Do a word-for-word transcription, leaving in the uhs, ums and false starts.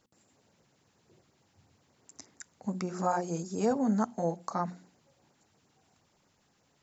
убивая еву на окко